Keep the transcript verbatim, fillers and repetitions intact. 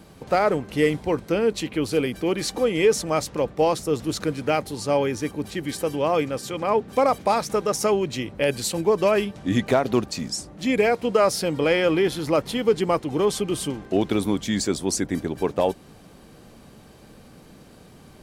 Notaram que é importante que os eleitores conheçam as propostas dos candidatos ao Executivo Estadual e Nacional para a pasta da Saúde. Edson Godoy e Ricardo Ortiz, direto da Assembleia Legislativa de Mato Grosso do Sul. Outras notícias você tem pelo portal